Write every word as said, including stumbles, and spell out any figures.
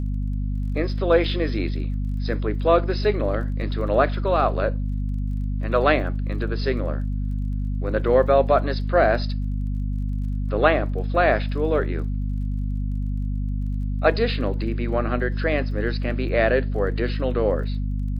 Installation is easy. Simply plug the signaler into an electrical outlet and a lamp into the signaler. When the doorbell button is pressed, the lamp will flash to alert you. Additional D B one hundred transmitters can be added for additional doors.